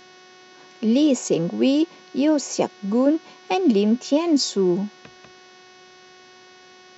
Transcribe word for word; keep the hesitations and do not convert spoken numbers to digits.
Lee Seng-wee, Yeo Siak-gun, and Lim Thean-soo.